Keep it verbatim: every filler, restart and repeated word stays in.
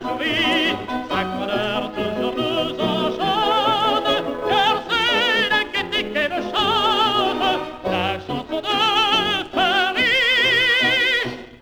Chaque bonheur toujours nous enchante, car c'est l'inquiétude qu'elle chante, la chanson de